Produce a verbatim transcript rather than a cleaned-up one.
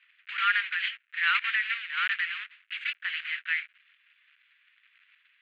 புராணங்களில் ராவணனும் நாரதனும் இசைக்கலைஞர்கள்.